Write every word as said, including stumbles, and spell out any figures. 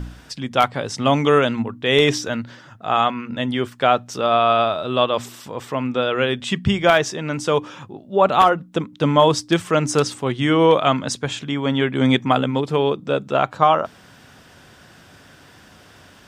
Dhaka is longer and more days, and um, and you've got uh, a lot of from the Rally G P guys in. And so, what are the, the most differences for you, um, especially when you're doing it Malemoto, the Dakar?